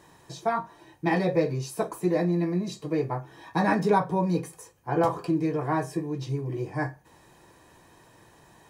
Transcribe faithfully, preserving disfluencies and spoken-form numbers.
شفا ما على باليش سقسي لاني انا مانيش طبيبه. انا عندي لابو ميكس الوغ كي ندير الغاسل وجهي يولي ها